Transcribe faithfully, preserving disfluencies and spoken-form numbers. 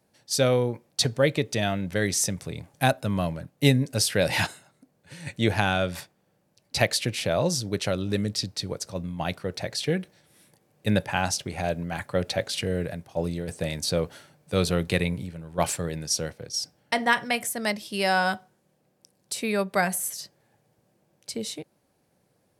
So to break it down very simply, at the moment in Australia, you have textured shells, which are limited to what's called micro-textured. In the past, we had macro-textured and polyurethane. So those are getting even rougher in the surface. And that makes them adhere to your breast tissue?